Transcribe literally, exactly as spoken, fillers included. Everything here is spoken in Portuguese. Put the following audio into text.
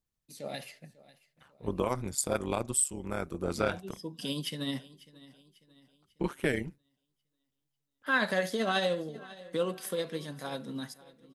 Isso eu acho, cara. O Dorne, sério, lá do sul, né? Do Lá do deserto. sul quente, né? Por quê, hein? Ah, cara, sei lá, eu, pelo que foi apresentado na série,